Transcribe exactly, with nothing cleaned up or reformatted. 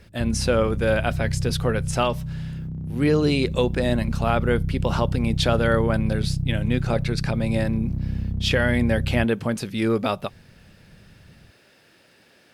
And so the F X Discord itself, really open and collaborative, people helping each other when there's, you know, new collectors coming in, sharing their candid points of view about the